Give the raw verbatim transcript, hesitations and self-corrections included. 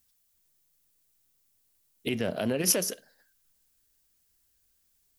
ايه ده؟ انا لسه س...